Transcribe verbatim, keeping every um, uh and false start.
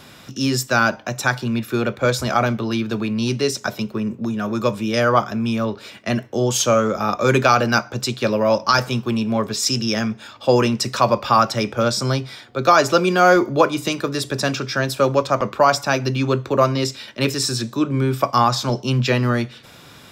is that attacking midfielder. Personally, I don't believe that we need this. I think we, we you know, we've got Vieira, Emile, and also uh, Odegaard in that particular role. I think we need more of a C D M holding to cover Partey personally. But guys, let me know what you think of this potential transfer, what type of price tag that you would put on this, and if this is a good move for Arsenal in January.